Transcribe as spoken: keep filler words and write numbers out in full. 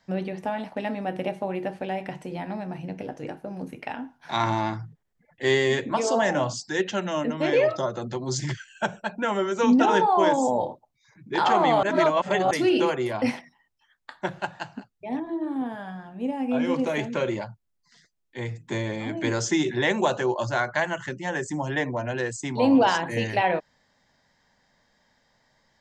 Cuando yo estaba en la escuela, mi materia favorita fue la de castellano, me imagino que la tuya fue música. Ah, eh, más o Yo, menos. De hecho, no, ¿en no me serio? gustaba tanto música. No, me empezó a gustar después. No. De hecho, mi Oh, materia no, pero favorita era sweet. historia. Ya, mira, qué A mí me gustaba interesante. historia. Este, Ay, pero sí, lengua, te- o sea, acá en Argentina le decimos lengua, no le decimos. lengua, sí, eh, claro.